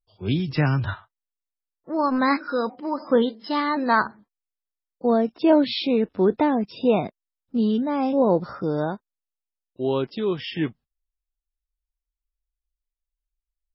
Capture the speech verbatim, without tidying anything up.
回家呢？我们何不回家呢？我就是不道歉，你奈我何？我就是